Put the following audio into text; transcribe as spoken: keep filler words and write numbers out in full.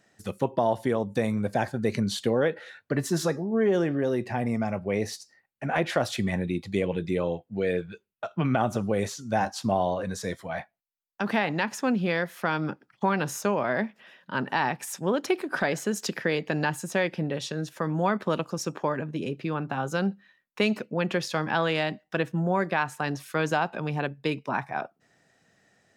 the football field thing, the fact that they can store it, but it's this like really, really tiny amount of waste. And I trust humanity to be able to deal with amounts of waste that small in a safe way. Okay, next one here from Cornosaur on X. Will it take a crisis to create the necessary conditions for more political support of the A P one thousand? Think Winter Storm Elliott, but if more gas lines froze up and we had a big blackout.